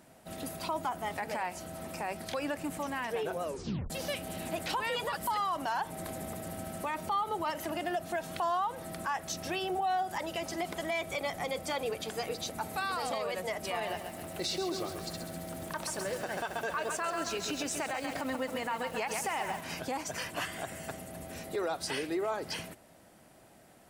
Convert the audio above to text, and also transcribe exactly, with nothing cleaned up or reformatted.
Just hold that there for okay. a minute. Okay. What are you looking for now, then? Whoa. Do you think... Coffee is a farmer. Where a farmer works, so we're going to look for a farm at Dreamworld, and you're going to lift the lid in a, in a dunny, which is a, which, a farm, oh, isn't it? A toilet. Yeah. Is she organised? Absolutely. I told you. She just said, "Are you coming with me?" And I went, "Yes, Sarah. Yes." You're absolutely right.